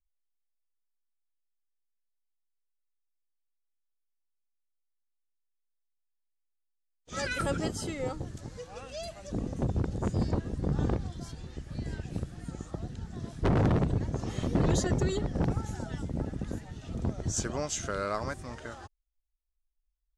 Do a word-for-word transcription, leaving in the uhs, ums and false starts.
Ça grimper dessus, hein. Il me chatouille. C'est bon, je suis allé à la remettre mon cœur.